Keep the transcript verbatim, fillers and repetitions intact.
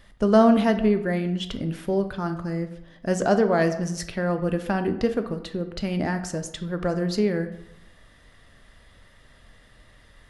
The loan had to be arranged in full conclave, as otherwise Missus Carroll would have found it difficult to obtain access to her brother's ear.